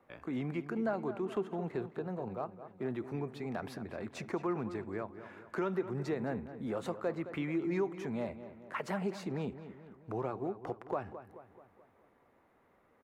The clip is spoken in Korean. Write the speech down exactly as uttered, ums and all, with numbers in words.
그 임기 끝나고도 소송은 계속되는 건가? 이런 이제 궁금증이 남습니다. 지켜볼 문제고요. 그런데 문제는 이 여섯 가지 비위 의혹 중에 가장 핵심이 뭐라고? 법관.